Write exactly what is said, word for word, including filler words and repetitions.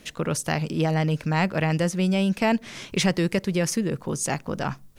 korosztály jelenik meg a rendezvényeinken, és hát őket ugye a szülők hozzák oda.